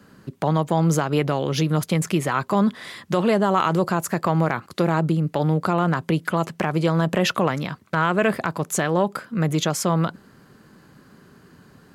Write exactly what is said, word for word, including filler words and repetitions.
Ponovom zaviedol živnostenský zákon, dohliadala advokátska komora, ktorá by im ponúkala napríklad pravidelné preškolenia. Návrh ako celok medzičasom